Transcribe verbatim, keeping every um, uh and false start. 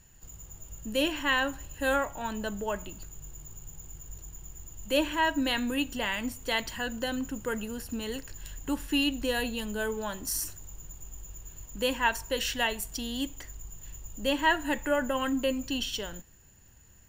They have hair on the body. They have mammary glands that help them to produce milk to feed their younger ones. They have specialized teeth. They have heterodont dentition.